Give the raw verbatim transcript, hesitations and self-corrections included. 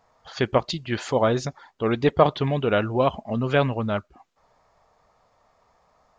fait partie du Forez, dans le département de la Loire en Auvergne-Rhône-Alpes.